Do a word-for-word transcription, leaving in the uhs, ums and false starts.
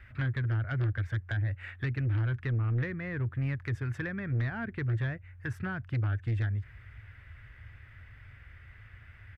किरदार अदा कर सकता है। लेकिन भारत के मामले में रुकनियत के सिलसिले में मेयार के बजाय इस्नाद की बात की जानी